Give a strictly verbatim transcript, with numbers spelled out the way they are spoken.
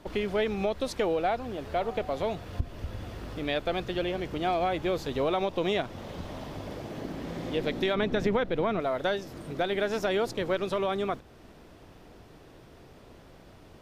Aquí fue motos que volaron y el carro que pasó. Inmediatamente yo le dije a mi cuñado, ay Dios, se llevó la moto mía. Y efectivamente así fue, pero bueno, la verdad es darle gracias a Dios que fueron solo daños materiales.